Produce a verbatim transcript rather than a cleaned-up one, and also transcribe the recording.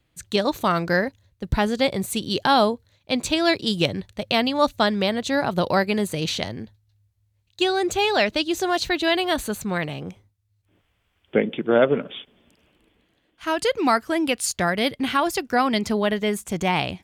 Gil Fonger, the president and C E O, and Taylor Egan, the annual fund manager of the organization. Gil and Taylor, thank you so much for joining us this morning. Thank you for having us. How did Markland get started, and how has it grown into what it is today?